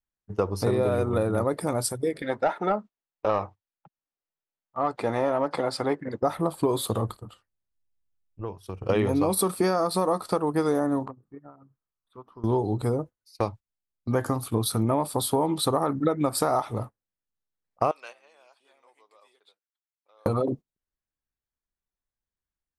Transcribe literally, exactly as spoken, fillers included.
ده ابو سمبل هي ال- و... الأماكن الأثرية كانت أحلى. اه. اه، كان هي الأماكن الأثرية كانت أحلى في الأقصر أكتر. الاقصر، ايوه لأن صح. الأقصر فيها آثار أكتر وكده يعني، وكان فيها صوت وضوء وكده. صح. ده كان في الأقصر، إنما في أسوان بصراحة البلد نفسها أحلى. اه، ان هي اهل النوبه بقى وكده. اه.